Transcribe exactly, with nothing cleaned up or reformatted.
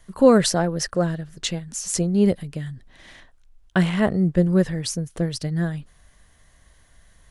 Of course, I was glad of the chance to see Nita again. I hadn't been with her since Thursday night.